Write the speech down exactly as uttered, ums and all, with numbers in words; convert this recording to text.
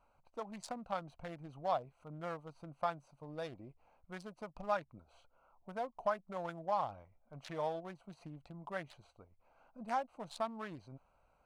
though he sometimes paid his wife, a nervous and fanciful lady, visits of politeness, without quite knowing why, and she always received him graciously, and had for some reason